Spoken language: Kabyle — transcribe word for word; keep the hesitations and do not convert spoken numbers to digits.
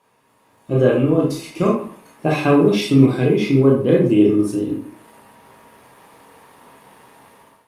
Ad rnuɣ ad d-fkeɣ taḥawact n uḥric n waddal d yilmeẓyen.